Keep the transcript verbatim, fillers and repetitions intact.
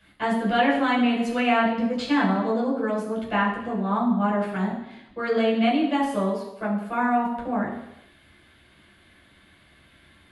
As the butterfly made its way out into the channel, the little girls looked back at the long waterfront, where lay many vessels from far-off port.